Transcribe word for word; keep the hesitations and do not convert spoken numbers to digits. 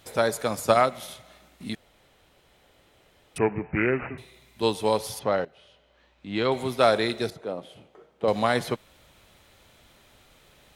Estais cansados e sobre o peso dos vossos fardos, e eu vos darei descanso. Tomai sobre